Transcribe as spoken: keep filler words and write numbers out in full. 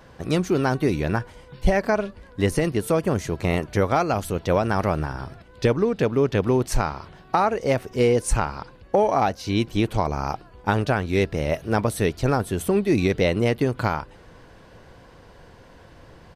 Nyamshu nang tue yu na Tekar listen di sokyong shuken Joga laso Jawa nang ro na w w w dot r f a dot org di to la Ang zhang yue bei, na ba sui qian lang sui song du yue bei ne dun ka